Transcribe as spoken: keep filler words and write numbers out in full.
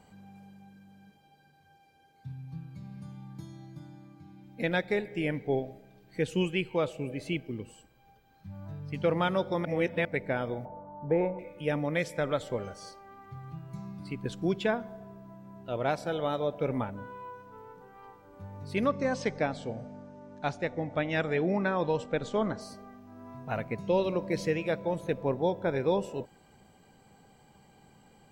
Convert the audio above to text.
En aquel tiempo, Jesús dijo a sus discípulos: si tu hermano comete pecado, ve y amonéstalo a solas. Si te escucha, habrás salvado a tu hermano. Si no te hace caso, hazte acompañar de una o dos personas, para que todo lo que se diga conste por boca de dos o